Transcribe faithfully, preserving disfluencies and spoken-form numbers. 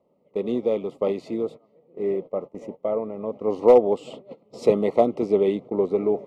tenida y los fallecidos eh, participaron en otros robos semejantes de vehículos de lujo.